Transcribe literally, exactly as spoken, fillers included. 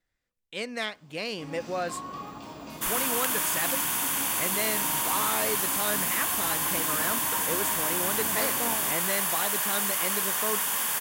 In that game, it was twenty-one to seven, and then by the time halftime came around, it was twenty-one to ten, and then by the time the end of the third